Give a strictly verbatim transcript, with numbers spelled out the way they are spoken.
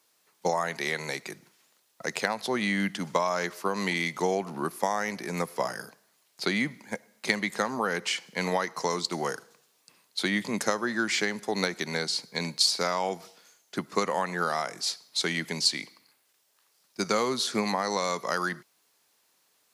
blind and naked. I counsel you to buy from me gold refined in the fire, so you can become rich, and white clothes to wear, so you can cover your shameful nakedness, and salve to put on your eyes, so you can see. To those whom I love, I rebuke